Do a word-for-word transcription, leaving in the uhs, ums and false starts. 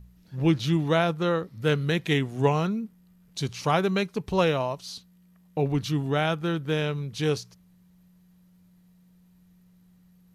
would you rather them make a run to try to make the playoffs, or would you rather them just